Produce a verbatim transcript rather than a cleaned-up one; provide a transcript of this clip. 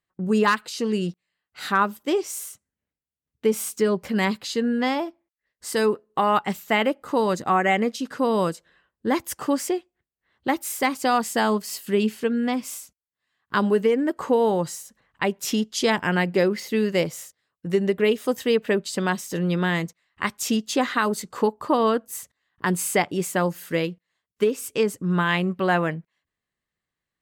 we actually have this, this still connection there. So our etheric cord, our energy cord, let's cut it. Let's set ourselves free from this. And within the course, I teach you and I go through this. Within the Grateful Three approach to mastering your mind, I teach you how to cut cords and set yourself free. This is mind-blowing.